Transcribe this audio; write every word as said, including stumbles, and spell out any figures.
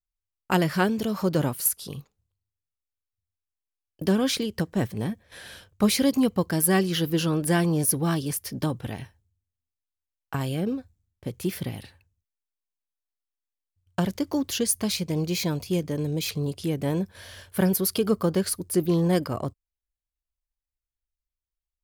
Alejandro Chodorowski. Dorośli, to pewne, pośrednio pokazali, że wyrządzanie zła jest dobre. Ayem, Petit Frère. Artykuł trzysta siedemdziesiąt jeden myślnik jeden francuskiego kodeksu cywilnego od